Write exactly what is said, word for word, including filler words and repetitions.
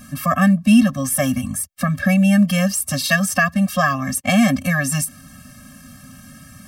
for unbeatable savings, from premium gifts to show-stopping flowers and irresistible